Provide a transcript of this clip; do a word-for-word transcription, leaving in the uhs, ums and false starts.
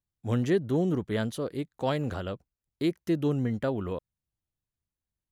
म्हणजे दोन रुपयांचो एक कॉयन घालप, एक ते दोन मिण्टां उलोवप.